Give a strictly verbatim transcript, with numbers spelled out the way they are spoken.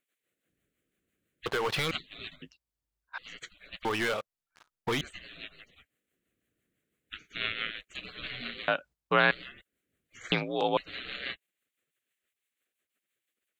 对，我听我月了，我一呃突然醒悟，我